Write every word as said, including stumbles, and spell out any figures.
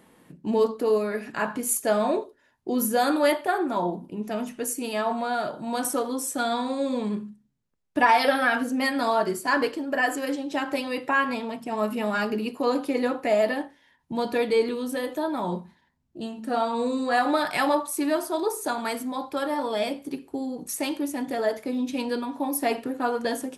motor a pistão usando etanol. Então, tipo assim, é uma, uma solução para aeronaves menores, sabe? Aqui no Brasil a gente já tem o Ipanema, que é um avião agrícola que ele opera, o motor dele usa etanol. Então, é uma, é uma possível solução, mas motor elétrico, cem por cento elétrico, a gente ainda não consegue por causa dessa